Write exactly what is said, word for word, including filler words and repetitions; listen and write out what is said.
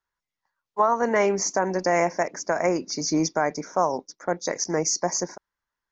While the name standard A F X dot H is used by default, projects may specify